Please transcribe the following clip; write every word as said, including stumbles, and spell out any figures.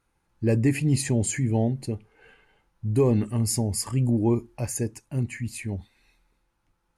La définition suivante donne un sens rigoureux à cette intuition.